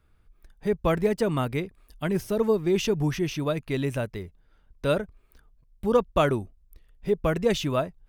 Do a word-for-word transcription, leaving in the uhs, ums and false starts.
हे पडद्याच्या मागे आणि सर्व वेशभूषेशिवाय केले जाते, तर पुरप्पाडू हे पडद्याशिवाय